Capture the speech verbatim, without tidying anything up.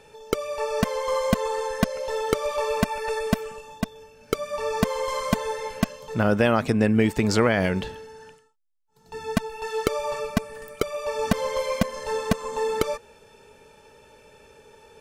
Now then I can then move things around.